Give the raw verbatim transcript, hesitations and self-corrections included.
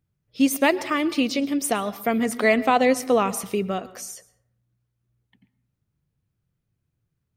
He spent time teaching himself from his grandfather's philosophy books.